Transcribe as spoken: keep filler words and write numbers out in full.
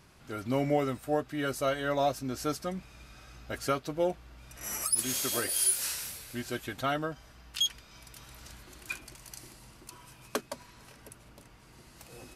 There's no more than four P S I air loss in the system. Acceptable. Release the brakes. Reset your timer.